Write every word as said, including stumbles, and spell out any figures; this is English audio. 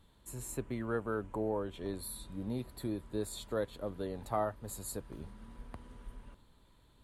The Mississippi River Gorge is unique to this stretch of the entire Mississippi.